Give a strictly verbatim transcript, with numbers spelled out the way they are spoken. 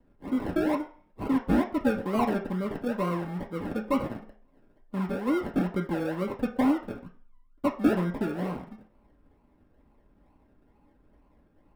She said she thought that his letter to Mister Williams was sufficient, and the least he could do was to thank him. It's getting too long.